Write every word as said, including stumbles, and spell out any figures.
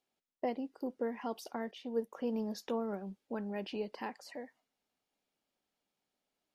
Betty Cooper helps Archie with cleaning a storeroom when Reggie attacks her.